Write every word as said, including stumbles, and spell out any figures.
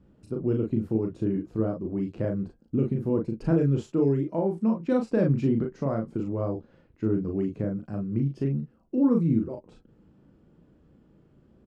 that we're looking forward to throughout the weekend. Looking forward to telling the story of not just M G but Triumph as well during the weekend and meeting all of you lot.